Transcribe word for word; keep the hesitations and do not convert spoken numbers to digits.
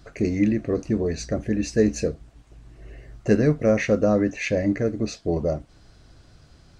Keili proti vojskam Filistejcev. Tedaj vpraša David še enkrat Gospoda: